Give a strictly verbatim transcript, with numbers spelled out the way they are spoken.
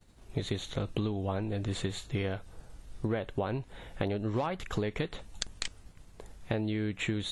This is the blue one and this is the uh, red one, and you right click it and you choose